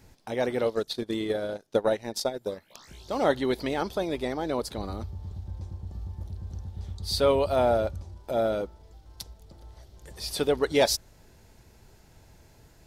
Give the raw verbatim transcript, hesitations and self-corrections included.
I got to get over to the uh, the right-hand side there. Don't argue with me. I'm playing the game. I know what's going on. So, uh, uh, so the yes.